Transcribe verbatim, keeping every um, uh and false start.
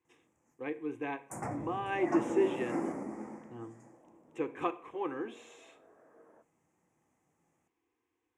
right, was that my decision um, to cut corners